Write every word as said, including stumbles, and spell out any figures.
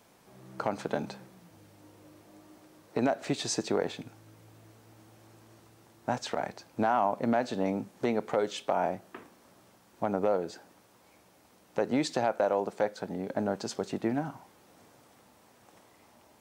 confident in that future situation. That's right. Now, imagining being approached by one of those that used to have that old effect on you, and notice what you do now.